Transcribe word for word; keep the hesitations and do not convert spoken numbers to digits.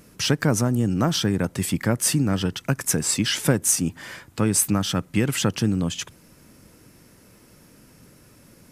przekazanie naszej ratyfikacji na rzecz akcesji Szwecji. To jest nasza pierwsza czynność,